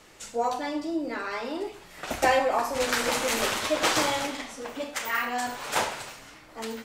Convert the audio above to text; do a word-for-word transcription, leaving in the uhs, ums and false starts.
twelve ninety-nine. Thought I would also look at the kitchen, so we picked that up. Um,